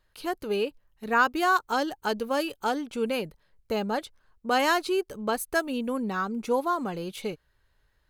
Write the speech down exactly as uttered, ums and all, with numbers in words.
મુખ્યત્વે રાબિયા અલ અદવઈ અલ જુનૈદ તેમજ બયાજિદ બસ્તમીનું નામ જોવા મળે છે.